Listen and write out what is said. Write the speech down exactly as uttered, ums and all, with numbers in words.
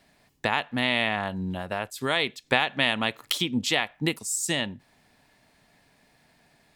Batman. That's right. Batman. Michael Keaton, Jack Nicholson.